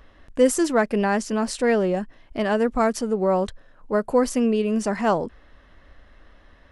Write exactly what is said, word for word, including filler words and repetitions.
This is recognized in Australia and other parts of the world where coursing meetings are held.